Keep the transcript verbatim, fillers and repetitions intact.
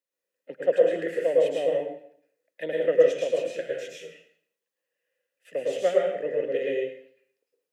een katholieke Fransman en een protestantse Duitser. François Robert Bellet